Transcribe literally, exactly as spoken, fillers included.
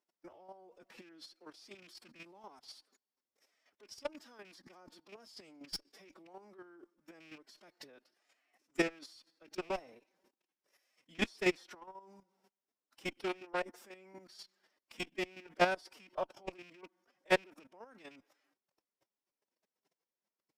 and all appears or seems to be lost. But sometimes God's blessings take longer than you expected. There's a delay. You stay strong, keep doing the right things, keep being the best, keep upholding your end of the bargain.